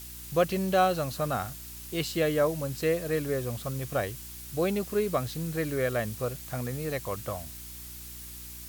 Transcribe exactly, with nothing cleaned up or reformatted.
बठिन्डा जंक्शना एशियायाव मोनसे रेलवे जंक्शननिफ्राय बयनिख्रुइ बांसिन रेलवे लाइनफोर थांनायनि रेकर्ड दं।